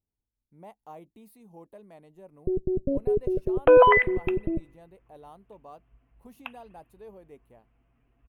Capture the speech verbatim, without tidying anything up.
ਮੈਂ I T C hotel manager ਨੂੰ ਉਨ੍ਹਾਂ ਦੇ ਸ਼ਾਨਦਾਰ ਤਿਮਾਹੀ ਨਤੀਜਿਆਂ ਦੇ ਐਲਾਨ ਤੋਂ ਬਾਅਦ ਖੁਸ਼ੀ ਨਾਲ ਨੱਚਦੇ ਹੋਏ ਦੇਖਿਆ।